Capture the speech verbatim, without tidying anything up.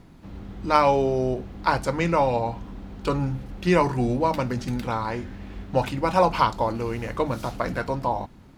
เราอาจจะไม่รอจนที่เรารู้ว่ามันเป็นชิ้นร้ายหมอคิดว่าถ้าเราผ่าก่อนเลยเนี่ยก็เหมือนตัดไปแต่ต้นตอ